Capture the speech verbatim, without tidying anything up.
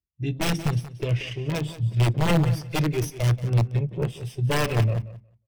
Didesnis tešlos dviguolis irgi skatina tinklo susidarymą.